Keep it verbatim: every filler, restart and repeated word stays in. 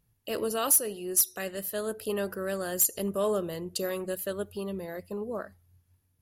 It was also used by the Filipino guerrillas in Bolomen during the Philippine-American War.